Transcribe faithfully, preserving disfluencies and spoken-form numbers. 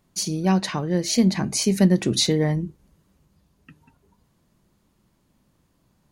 习要炒热现场气氛的主持人